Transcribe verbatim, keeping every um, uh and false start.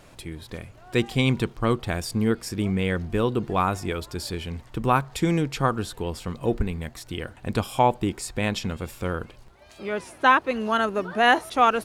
Tuesday. They came to protest New York City Mayor Bill de Blasio's decision to block two new charter schools from opening next year and to halt the expansion of a third. You're stopping one of the best charter